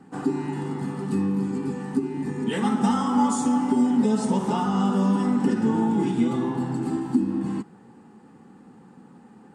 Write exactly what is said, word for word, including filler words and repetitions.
Levantamos un mundo esfozado entre tú y yo.